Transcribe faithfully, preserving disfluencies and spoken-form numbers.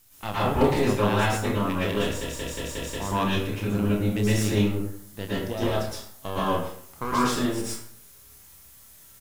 A book is the last thing on my list, on it because I'm going to be missing the depth of persons,